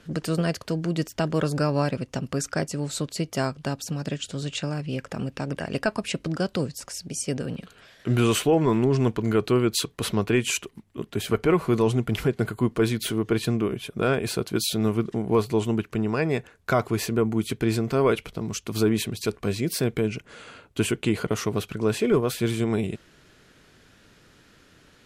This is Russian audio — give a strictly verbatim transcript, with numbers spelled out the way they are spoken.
узнать, кто будет с тобой разговаривать, там, поискать его в соцсетях, да, посмотреть, что за человек там, и так далее. Как вообще подготовиться к собеседованию? Безусловно, нужно подготовиться, посмотреть, что... То есть, во-первых, вы должны понимать, на какую позицию вы претендуете, да, и, соответственно, вы... у вас должно быть понимание, как вы себя будете презентовать, потому что в зависимости от позиции, опять же, то есть, окей, хорошо, вас пригласили, у вас резюме есть.